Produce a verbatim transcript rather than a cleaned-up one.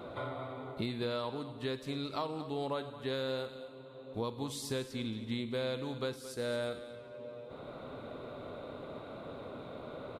إذا رجت الأرض رجا وبست الجبال بسا